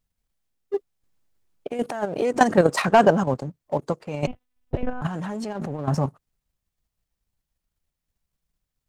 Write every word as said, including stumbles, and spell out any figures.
일단, 일단 그래도 자각은 하거든. 어떻게. 내가 한, 한 시간 보고 나서